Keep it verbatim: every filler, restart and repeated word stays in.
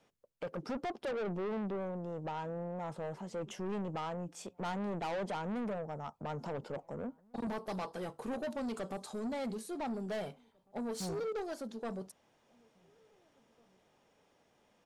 약간 불법적으로 모은 돈이 많아서 사실 주인이 많이 치, 많이 나오지 않는 경우가 나, 많다고 들었거든? 어, 맞다, 맞다. 야, 그러고 보니까 나 전에 뉴스 봤는데, 어, 뭐, 신림동에서 누가 뭐,